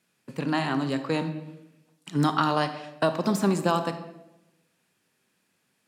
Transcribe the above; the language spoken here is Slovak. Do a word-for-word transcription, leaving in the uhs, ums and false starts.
Trné, áno, ďakujem. No ale e, potom sa mi zdala tak